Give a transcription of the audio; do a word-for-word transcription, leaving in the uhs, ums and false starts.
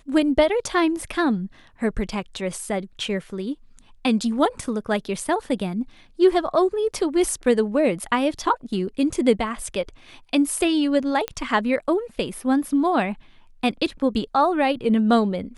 "When better times come," her protectress said cheerfully, "and you want to look like yourself again, you have only to whisper the words I have taught you into the basket, and say you would like to have your own face once more, and it will be all right in a moment."